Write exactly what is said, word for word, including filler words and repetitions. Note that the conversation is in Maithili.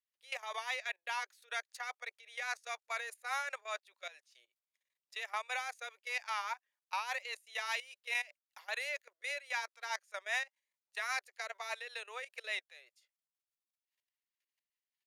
कि हवाई अड्डाक सुरक्षा प्रक्रिया सँ परेशान भ चुकल छी जे हमरा सबके आ आर एशियाई के हरेक बेर यात्राक समय जांच करबा लेल रोकि लैत अछि।